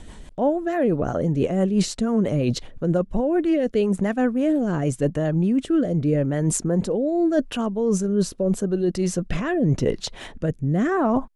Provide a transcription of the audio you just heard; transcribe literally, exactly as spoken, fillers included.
All very well in the early Stone Age, when the poor dear things never realized that their mutual endearments meant all the troubles and responsibilities of parentage. But now,